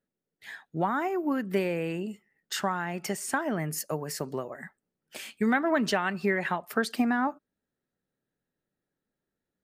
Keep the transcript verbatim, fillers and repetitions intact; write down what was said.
Why would they try to silence a whistleblower? You remember when John Here to Help first came out?